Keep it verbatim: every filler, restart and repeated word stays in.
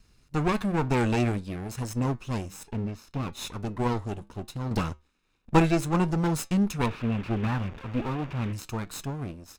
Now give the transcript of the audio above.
The record of their later years has no place in this sketch of the girlhood of Clotilda, but it is one of the most interesting and dramatic of the old-time historic stories.